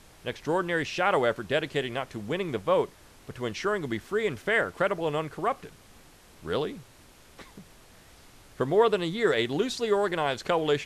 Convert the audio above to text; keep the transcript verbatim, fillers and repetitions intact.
An extraordinary shadow effort dedicated not to winning the vote, but to ensuring it will be free and fair, credible and uncorrupted. Really? For more than a year, a loosely organized coalition